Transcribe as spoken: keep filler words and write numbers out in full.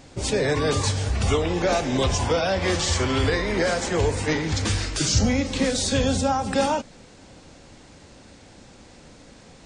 Tenant, don't got much baggage to lay at your feet. The sweet kisses I've got.